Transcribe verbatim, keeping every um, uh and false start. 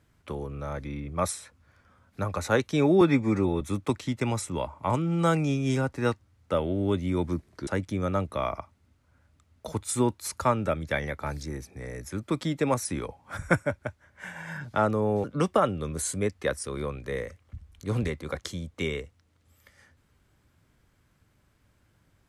となります。なんか最近オーディブルをずっと聞いてますわ。あんなに苦手だったオーディオブック、最近はなんかコツをつかんだみたいな感じですね。ずっと聞いてますよあのルパンの娘ってやつを読んで読んでっていうか聞いて、